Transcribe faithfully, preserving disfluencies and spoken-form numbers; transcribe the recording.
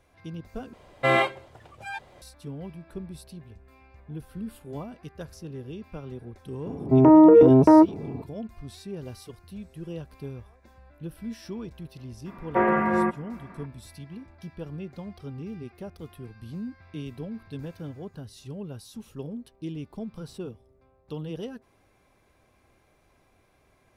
et n'est pas une question du combustible. Le flux froid est accéléré par les rotors et produit ainsi une grande poussée à la sortie du réacteur. Le flux chaud est utilisé pour la combustion du combustible qui permet d'entraîner les quatre turbines et donc de mettre en rotation la soufflante et les compresseurs. Dans les réacteurs